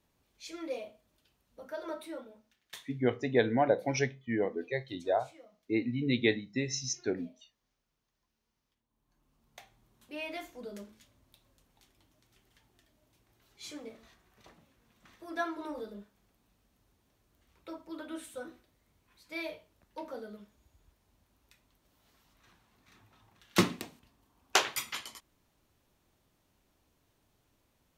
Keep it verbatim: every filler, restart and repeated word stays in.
Figurent également la conjecture de Kakeya et l'inégalité systolique. Bir hedef bulalım. Şimdi buradan bunu vuralım. Top burada dursun. İşte ok alalım.